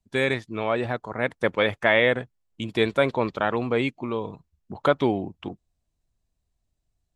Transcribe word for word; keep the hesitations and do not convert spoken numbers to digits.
Teres, no vayas a correr, te puedes caer. Intenta encontrar un vehículo, busca tu, tu